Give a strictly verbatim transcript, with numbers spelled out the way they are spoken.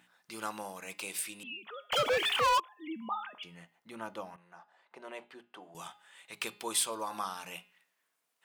di un amore che è finito, di una donna che non è più tua e che puoi solo amare